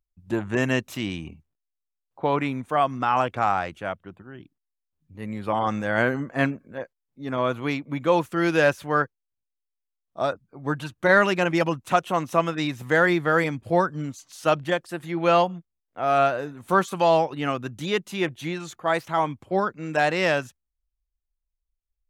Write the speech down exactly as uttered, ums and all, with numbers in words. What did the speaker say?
divinity, quoting from Malachi chapter three. Continues on there. And, and you know, as we, we go through this, we're, uh, we're just barely going to be able to touch on some of these very, very important subjects, if you will. Uh, first of all, you know, the deity of Jesus Christ, how important that is.